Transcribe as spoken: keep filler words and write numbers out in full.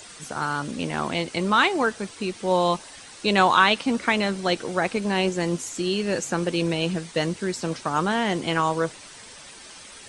Um, you know, in, in my work with people, you know, I can kind of like recognize and see that somebody may have been through some trauma, and, and I'll re-